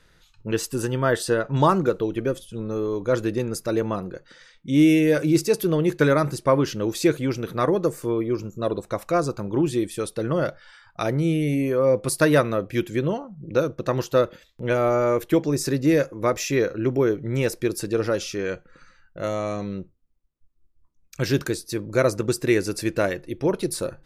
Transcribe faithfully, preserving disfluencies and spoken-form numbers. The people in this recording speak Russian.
Если ты занимаешься манго, то у тебя каждый день на столе манго. И, естественно, у них толерантность повышена. У всех южных народов, южных народов Кавказа, там, Грузии и все остальное, они постоянно пьют вино, да, потому что э, в теплой среде вообще любое не спиртсодержащее э, жидкость гораздо быстрее зацветает и портится.